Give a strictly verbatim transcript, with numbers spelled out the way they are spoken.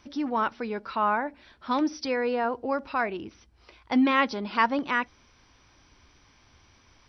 you want for your car, home stereo, or parties. Imagine having access